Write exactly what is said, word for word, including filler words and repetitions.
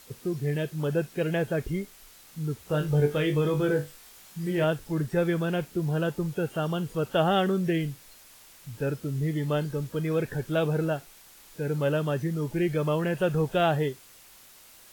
तो घेण्यात मदत करण्यासाठी नुकसान भरपाई बरोबरच मी आज पुढच्या विमानात तुम्हाला तुमचं सामान स्वतः आणून देईन. जर तुम्ही विमान कंपनीवर खटला भरला तर मला माझी नोकरी गमावण्याचा धोका आहे.